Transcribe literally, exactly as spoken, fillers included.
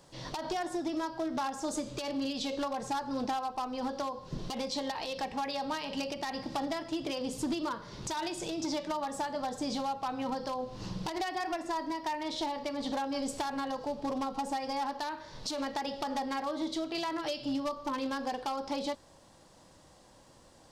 અત્યાર સુધીમાં કુલ બારસો સિત્તેર મિલી જેટલો વરસાદ નોંધાવા પામ્યો હતો અને છેલ્લા એક અઠવાડિયામાં એટલે કે તારીખ પંદર થી ત્રેવીસ સુધીમાં ચાલીસ ઇંચ જેટલો વરસાદ વરસી જવા પામ્યો હતો। અનરાધાર વરસાદના કારણે શહેર તેમજ ગ્રામ્ય વિસ્તારના લોકો પૂરમાં ફસાઈ ગયા હતા, જેમાં તારીખ પંદર ના રોજ ચોટીલાનો એક યુવક પાણીમાં ગરકાવ થઈ જતો